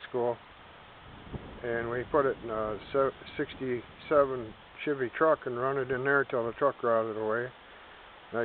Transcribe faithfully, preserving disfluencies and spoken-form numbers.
school, and we put it in a sixty-seven Chevy truck and run it in there till the truck rotted away.